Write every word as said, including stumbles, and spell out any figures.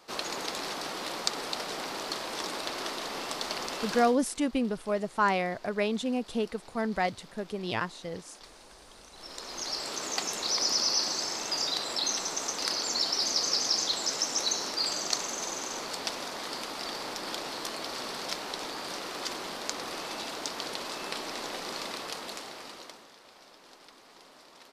The girl was stooping before the fire, arranging a cake of cornbread to cook in the ashes.